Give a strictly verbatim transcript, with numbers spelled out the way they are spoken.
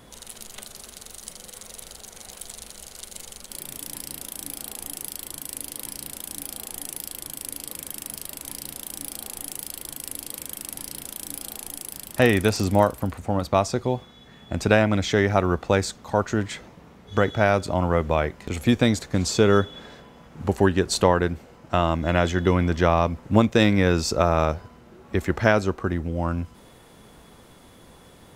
Hey, this is Mark from Performance Bicycle, and today I'm going to show you how to replace cartridge brake pads on a road bike. There's a few things to consider before you get started um, and as you're doing the job. One thing is uh, if your pads are pretty worn,